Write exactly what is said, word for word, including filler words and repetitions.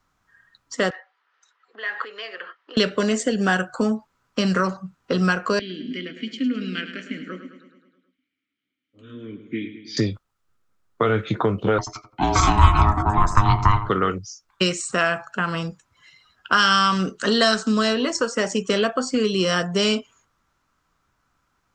O sea, blanco y negro. Y le pones el marco en rojo. El marco del, del afiche lo enmarcas en rojo. Ah, ok. Sí, para que contraste colores. Exactamente. Am, los muebles, o sea, si tienes la posibilidad de